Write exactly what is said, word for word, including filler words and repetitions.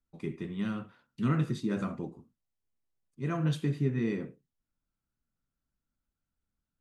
que tenía, no la necesidad tampoco. Era una especie de